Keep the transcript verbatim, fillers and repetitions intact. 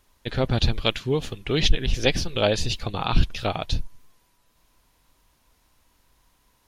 Eine Körpertemperatur von durchschnittlich sechsunddreißig Komma acht Grad.